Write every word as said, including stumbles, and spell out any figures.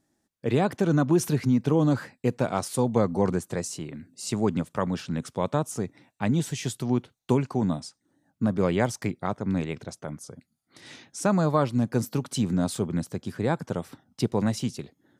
Реакторы на быстрых нейтронах – это особая гордость России. Сегодня в промышленной эксплуатации они существуют только у нас, на Белоярской атомной электростанции. Самая важная конструктивная особенность таких реакторов – теплоноситель,